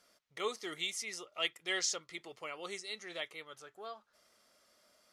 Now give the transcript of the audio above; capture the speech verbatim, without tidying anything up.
go through, he sees, like, there's some people point out, well, he's injured that game. It's like, well,